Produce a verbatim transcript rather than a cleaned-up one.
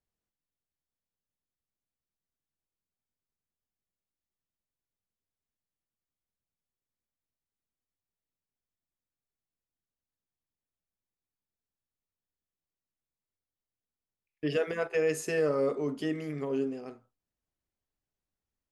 T'es jamais intéressé euh, au gaming en général.